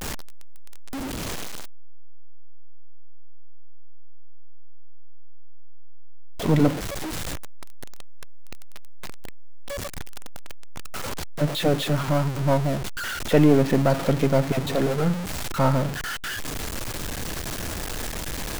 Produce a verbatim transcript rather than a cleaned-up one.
मतलब अच्छा अच्छा, हाँ हाँ हाँ, चलिए वैसे बात करके काफी अच्छा लगा। हाँ हाँ।